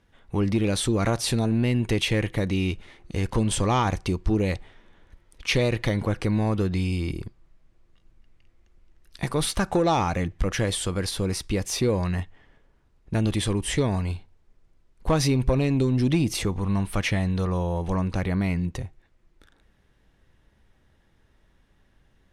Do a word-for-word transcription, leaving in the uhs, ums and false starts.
vuol dire la sua, razionalmente cerca di eh, consolarti, oppure cerca in qualche modo di ecco, ostacolare il processo verso l'espiazione, dandoti soluzioni, quasi imponendo un giudizio pur non facendolo volontariamente.